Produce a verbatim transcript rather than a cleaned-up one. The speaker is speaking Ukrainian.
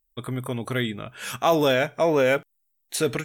на Комік-кон Україна. Але, але, це при